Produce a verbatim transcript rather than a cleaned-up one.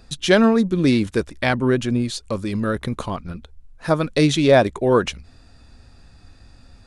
It's generally believed that the Aborigines of the American continent have an Asiatic origin.